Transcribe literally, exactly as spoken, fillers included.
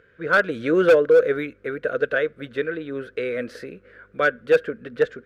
We hardly use, although every every other type we generally use A and C, but just to just to